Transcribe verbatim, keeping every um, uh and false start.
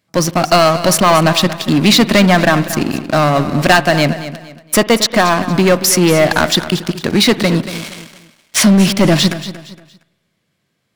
pozva, uh, poslala na všetky vyšetrenia v rámci uh, vrátane cé téčka, biopsie a všetkých týchto vyšetrení. Som ich teda všetky